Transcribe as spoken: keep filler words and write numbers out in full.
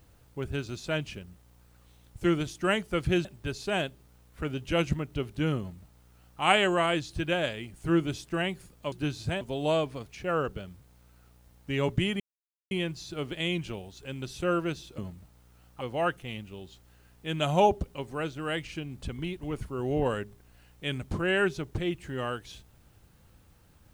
with his ascension. Through the strength of his descent for the judgment of doom, I arise today through the strength of descent, the love of cherubim, the obedience of angels, and the service of archangels, in the hope of resurrection to meet with reward, in the prayers of patriarchs,